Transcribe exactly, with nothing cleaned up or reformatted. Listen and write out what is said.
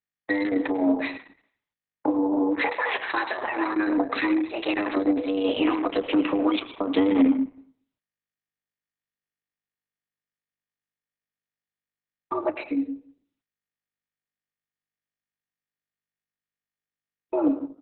네, 뭐 어, 세상에 빠져들면 뭐 다른 세계라든지 이런 것도 좀 보고 싶거든. 어, 그치. 응.